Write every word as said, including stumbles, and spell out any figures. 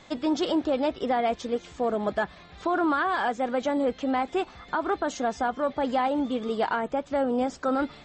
yeddinci İnternet İdarəçilik Forumudur. Foruma Azərbaycan hökuməti, Avropa Şurası, Avropa Yayım Birliyi, ATƏT və UNESCO'nun